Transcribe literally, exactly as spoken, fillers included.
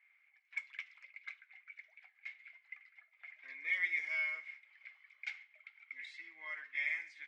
And there you have your seawater gans.